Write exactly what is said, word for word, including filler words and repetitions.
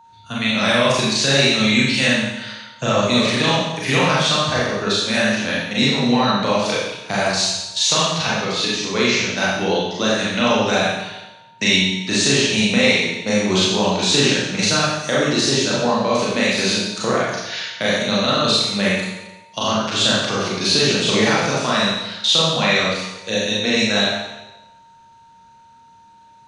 I mean, I often say, you know, you can, uh, you know, if you don't if you don't have some type of risk management, and even Warren Buffett has some type of situation that will let him know that the decision he made maybe was the wrong decision. I mean, it's not every decision that Warren Buffett makes isn't correct. Uh, you know, none of us can make a hundred percent perfect decisions. So we have to find some way of uh, admitting that